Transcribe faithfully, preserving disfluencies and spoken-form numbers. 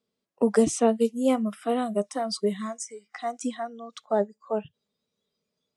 Ugasanga ni ya mafaranga atanzwe hanze kandi hano twabikora.